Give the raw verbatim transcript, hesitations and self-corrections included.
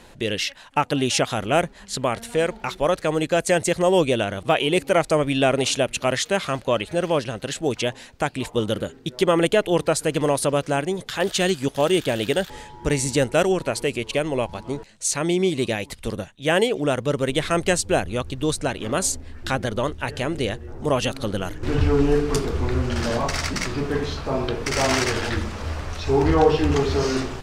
berish, aqlli shaharlar, smart ferm, axborot kommunikatsiya texnologiyalari va elektr avtomobillarini ishlab chiqarishda hamkorlikni rivojlantirish bo'yicha taklif bildirdi. Ikki mamlakat o'rtasidagi munosabatlarning qanchalik yuqori ekanligini prezidentlar o'rtasida kechgan muloqotning samimiyligi aytib turdi. Ya'ni ular bir-biriga hamkasblar yoki do'stlar emas, qadrdon akam deya murojaat qildilar.